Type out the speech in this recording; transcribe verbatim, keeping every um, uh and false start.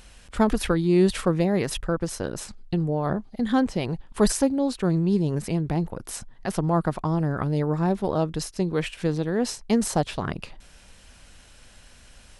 Trumpets were used for various purposes, in war and hunting, for signals during meetings and banquets, as a mark of honor on the arrival of distinguished visitors, and such like.